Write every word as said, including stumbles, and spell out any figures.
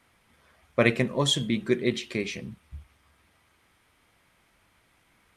But it can also be good education.